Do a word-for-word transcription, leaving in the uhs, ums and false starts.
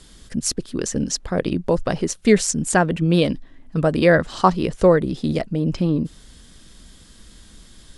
conspicuous in this party both by his fierce and savage mien and by the air of haughty authority he yet maintained.